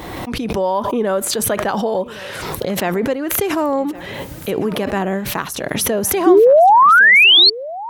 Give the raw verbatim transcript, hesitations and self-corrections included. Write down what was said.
people, you know, it's just like that whole, if everybody would stay home, it would get better faster. So stay home faster. So stay home.